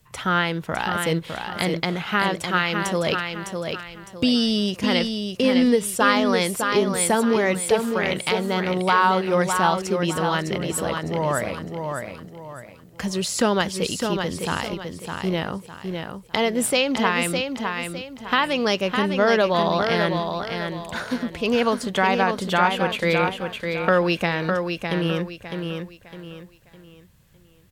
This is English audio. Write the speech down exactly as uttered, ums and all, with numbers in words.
time for us time and for us and, and, and have and, time and have to like time to like be kind of in, kind of the silence, in, silence, in somewhere, somewhere different, different and then allow and then yourself allow to be the one that is like roaring roaring because there's so much that you so keep, much inside, keep inside you know you know and at the same time, at the same time having like a convertible, like a convertible and, and being able to drive out to Joshua Tree for a weekend for a weekend I mean I mean I mean